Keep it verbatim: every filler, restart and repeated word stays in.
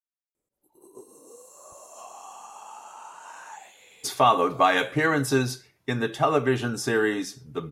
Followed by appearances in the television series The